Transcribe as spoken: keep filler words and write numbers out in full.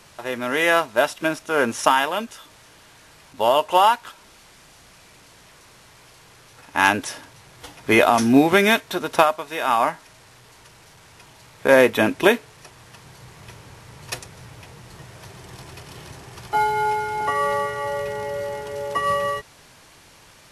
Ave Maria, Westminster in silent, ball clock, and we are moving it to the top of the hour very gently.